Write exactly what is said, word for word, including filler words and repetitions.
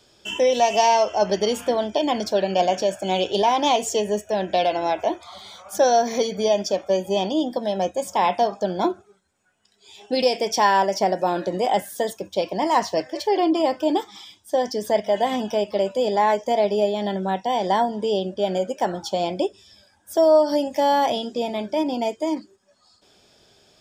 So ఇలాగా బెదిరిస్తూ ఉంటే నన్ను చూడండి ఎలా చేస్తున్నాడు, ఇలానే ఐస్ చేసేస్తూ ఉంటాడు అనమాట. సో ఇది అని చెప్పేసి అని ఇంకా మేమైతే స్టార్ట్ అవుతున్నాం. వీడియో అయితే చాలా చాలా బాగుంటుంది, అస్సలు స్కిప్ చేయకుండా లాస్ట్ వరకు చూడండి, ఓకేనా. సో చూసారు కదా, ఇంకా ఇక్కడైతే ఇలా అయితే రెడీ అయ్యాను అనమాట. ఎలా ఉంది ఏంటి అనేది కమెంట్ చేయండి. సో ఇంకా ఏంటి అని అంటే నేనైతే